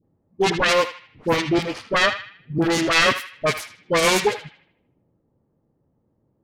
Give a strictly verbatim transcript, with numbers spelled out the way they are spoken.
Coba Komunisme Guerrilla expelled